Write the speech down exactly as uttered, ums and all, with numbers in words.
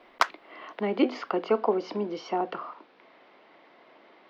найди дискотеку восьмидесятых